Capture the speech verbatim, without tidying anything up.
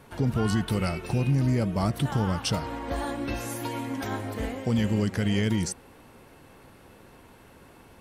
kompozitora Kornelija Batu Kovača. O njegovoj karijeri